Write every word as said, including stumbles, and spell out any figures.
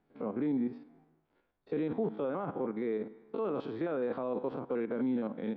los brindis, sería injusto además porque toda la sociedad ha dejado cosas por el camino en,